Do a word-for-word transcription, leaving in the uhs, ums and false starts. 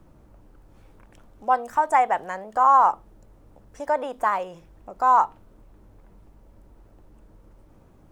บอลเข้าใจแบบนั้นก็พี่ก็ดีใจแล้วก็